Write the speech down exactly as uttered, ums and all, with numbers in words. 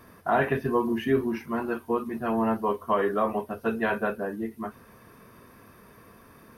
هر کسی با گوشی هوشمند خود میتواند با کایلا متصل گردد در یک محل.